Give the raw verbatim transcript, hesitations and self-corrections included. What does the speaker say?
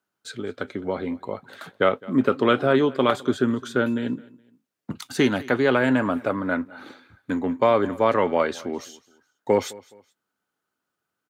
sillä jotakin vahinkoa. Ja mitä tulee tähän juutalaiskysymykseen, niin siinä ehkä vielä enemmän tämmöinen niin kuin Paavin varovaisuus